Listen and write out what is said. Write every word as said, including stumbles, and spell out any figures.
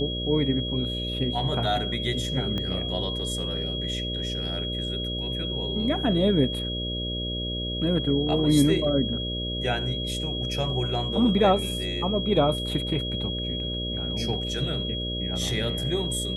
O öyle bir pozisyon şey. Ama derbi geçmiyordu ya. Galatasaray'a, Beşiktaş'a herkese tıklatıyordu vallahi. Yani evet. Evet o ama oyunu işte, vardı. Yani işte o uçan Hollandalı ama biraz denildi. Ama biraz çirkef bir topçuydu. Yani çok canım. Şey hatırlıyor yani. musun?